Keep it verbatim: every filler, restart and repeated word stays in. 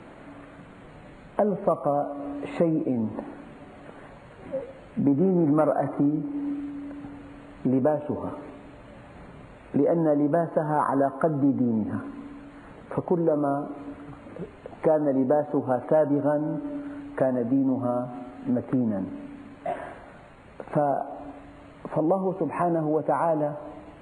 ألصق شيء بدين المرأة لباسها، لأن لباسها على قد دينها، فكلما كان لباسها سابغا كان دينها متينا. فالله سبحانه وتعالى